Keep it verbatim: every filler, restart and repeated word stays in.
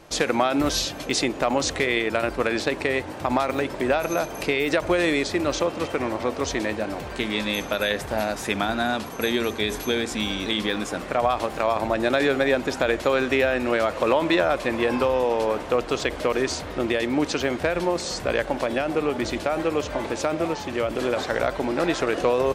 Hermanos, y sintamos que la naturaleza hay que amarla y cuidarla, que ella puede vivir sin nosotros, pero nosotros sin ella no. ¿Qué viene para esta semana, previo a lo que es jueves y, y viernes santo? Trabajo, trabajo. Mañana, Dios mediante, estaré todo el día en Nueva Colombia, atendiendo todos estos sectores donde hay muchos enfermos. Estaré acompañándolos, visitándolos, confesándolos y llevándoles la Sagrada Comunión y sobre todo